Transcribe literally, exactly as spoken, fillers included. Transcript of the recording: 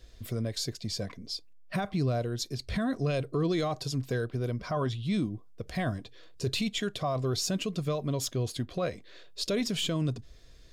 for the next sixty seconds. Happy Ladders is parent-led early autism therapy that empowers you, the parent, to teach your toddler essential developmental skills through play. Studies have shown that the